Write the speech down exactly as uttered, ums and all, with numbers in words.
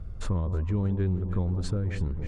Father joined in the conversation.